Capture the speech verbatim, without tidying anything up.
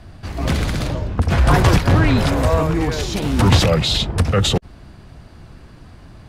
I will free you from your shame. Precise. Excellent.